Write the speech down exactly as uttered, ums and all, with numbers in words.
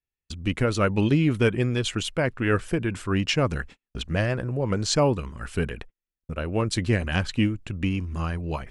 because I believe that in this respect we are fitted for each other, as man and woman seldom are fitted, that I once again ask you to be my wife.